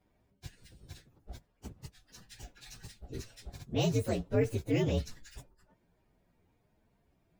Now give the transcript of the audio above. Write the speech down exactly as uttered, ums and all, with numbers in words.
Man just like bursted through me.